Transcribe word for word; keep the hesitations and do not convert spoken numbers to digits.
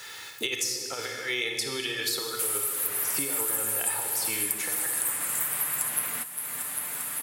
It's a very intuitive sort of C R M that helps you track